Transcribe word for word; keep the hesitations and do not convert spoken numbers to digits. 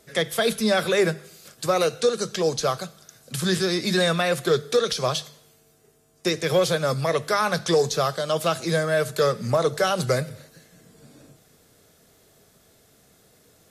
Kijk, vijftien jaar geleden, toen waren er Turken klootzakken. Toen vroeg iedereen aan mij of ik Turks was. Tegenwoordig zijn er Marokkanen klootzakken. En dan vraagt iedereen mij of ik Marokkaans ben.